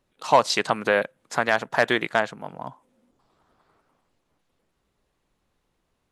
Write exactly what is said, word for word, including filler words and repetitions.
好奇他们在参加派对里干什么吗？